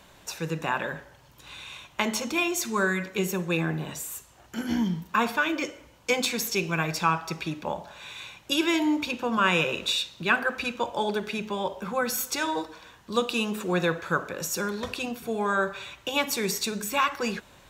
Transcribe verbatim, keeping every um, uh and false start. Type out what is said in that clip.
It's for the better. And today's word is awareness. I find it interesting when I talk to people, even people my age, younger people, older people, who are still looking for their purpose or looking for answers to exactly